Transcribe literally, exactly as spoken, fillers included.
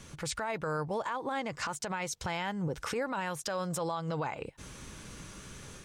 Prescriber will outline a customized plan with clear milestones along the way.